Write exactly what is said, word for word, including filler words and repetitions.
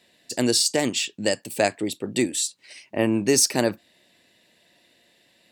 and the stench that the factories produced. And this kind of